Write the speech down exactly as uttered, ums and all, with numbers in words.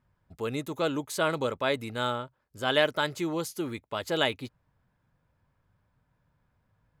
company तुका लुकसाण भरपाय दिना जाल्यार तांची वस्त विकपाच्या लायकीची